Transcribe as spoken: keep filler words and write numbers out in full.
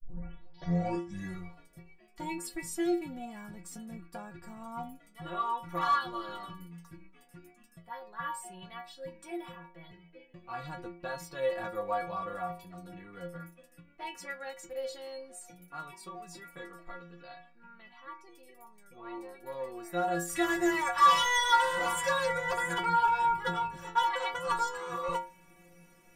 with you. Thanks for saving me, Alex and Luke dot com. No problem. That last scene actually did happen. I had the best day ever whitewater rafting on the New River. Thanks, River Expeditions. Alex, what was your favorite part of the day? Mm, it had to be when we were going down. Whoa, whoa, was that a sky bear? Ah! Sky bear!